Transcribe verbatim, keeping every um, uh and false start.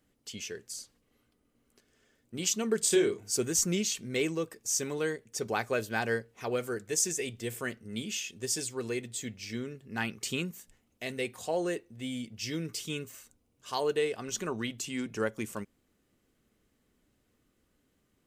t-shirts. Niche number two. So this niche may look similar to Black Lives Matter. However, this is a different niche. This is related to June nineteenth, and they call it the Juneteenth holiday. I'm just going to read to you directly from